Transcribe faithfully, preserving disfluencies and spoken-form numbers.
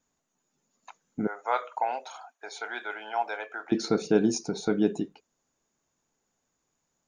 Le vote contre est celui de l'Union des républiques socialistes soviétiques.